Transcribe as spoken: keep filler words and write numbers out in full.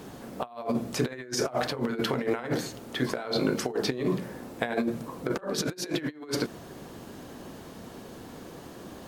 Um, today is October the twenty-ninth, two thousand fourteen, and the purpose of this interview was to